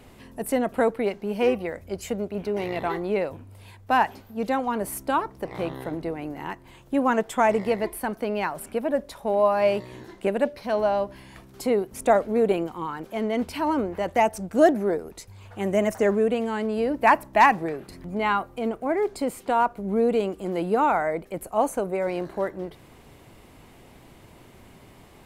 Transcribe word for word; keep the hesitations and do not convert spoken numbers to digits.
That's inappropriate behavior. It shouldn't be doing it on you. But you don't want to stop the pig from doing that. You want to try to give it something else. Give it a toy, give it a pillow to start rooting on, and then tell them that that's good root. And then if they're rooting on you, that's bad root. Now, in order to stop rooting in the yard, it's also very important